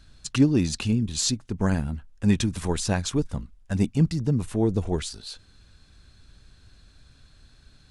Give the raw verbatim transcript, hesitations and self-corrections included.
Skillies came to seek the bran, and they took the four sacks with them, and they emptied them before the horses.